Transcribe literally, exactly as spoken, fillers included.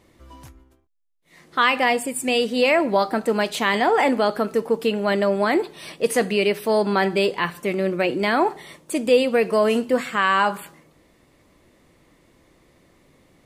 Hi guys, it's May here. Welcome to my channel and welcome to Cooking one oh one. It's a beautiful Monday afternoon right now. Today we're going to have